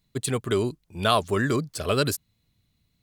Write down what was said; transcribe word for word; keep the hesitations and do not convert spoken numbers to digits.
వచ్చినప్పుడు నా వొళ్ళు జలదరిస్తుంది.